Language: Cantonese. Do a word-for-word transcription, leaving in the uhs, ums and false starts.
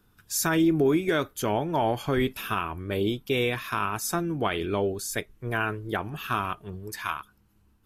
細妹約左我去潭尾嘅下新圍路食晏飲下午茶